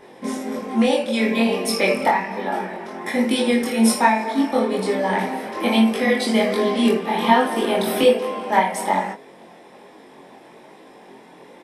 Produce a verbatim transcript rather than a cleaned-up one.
Make your day spectacular. Continue to inspire people with your life and encourage them to live a healthy and fit lifestyle.